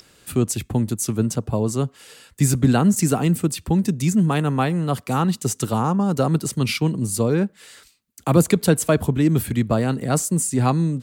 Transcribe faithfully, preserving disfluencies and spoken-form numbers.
vierzig Punkte zur Winterpause. Diese Bilanz, diese einundvierzig Punkte, die sind meiner Meinung nach gar nicht das Drama. Damit ist man schon im Soll. Aber es gibt halt zwei Probleme für die Bayern. Erstens, sie haben